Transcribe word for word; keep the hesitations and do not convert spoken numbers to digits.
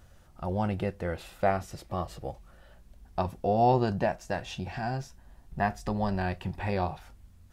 I want to get there as fast as possible. Of all the debts that she has, that's the one that I can pay off